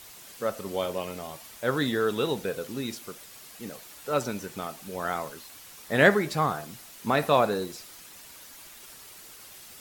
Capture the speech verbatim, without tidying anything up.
Breath of the Wild on and off. Every year, a little bit, at least, for, you know, dozens, if not more hours. And every time, my thought is,